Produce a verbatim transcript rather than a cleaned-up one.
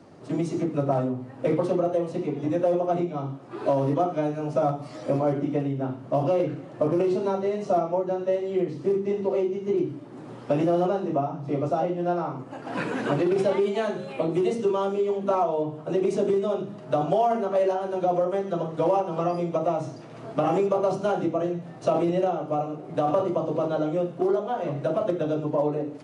Sumisikip na tayo. Eh, pag sobra tayong sikip, hindi tayo makahinga. O, di ba? Gaya ng sa M R T kanina. Okay. Population natin sa more than ten years, fifteen to eighty-three. Kalinaw naman, di ba? Sige, basahin nyo na lang. Ang ibig sabihin yan, pag bilis dumami yung tao, ang ibig sabihin nun, the more na kailangan ng government na maggawa ng maraming batas. Maraming batas na, di pa rin, sabi nila, parang dapat ipatupad na lang yun. Kulang nga eh, dapat dagdagan mo pa ulit.